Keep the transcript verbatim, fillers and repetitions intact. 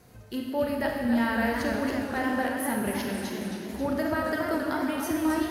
ഇപ്പോൾ ഇത് ഞായറാഴ്ച കൂടി പരമ്പര സംപ്രേഷണം ചെയ്യും. കൂടുതൽ വാർത്തകൾക്കും അപ്ഡേറ്റ്സിനുമായി